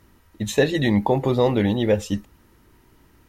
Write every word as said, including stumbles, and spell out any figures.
Il s'agit d'une composante de l'université.